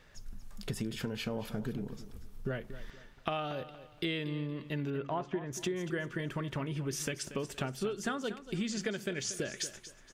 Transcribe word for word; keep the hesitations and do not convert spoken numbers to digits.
because he was trying to show off how good he was. Right. Uh, in in the Austrian and Styrian Grand Prix in twenty twenty, he was sixth both times. So it sounds like he's just going to finish sixth.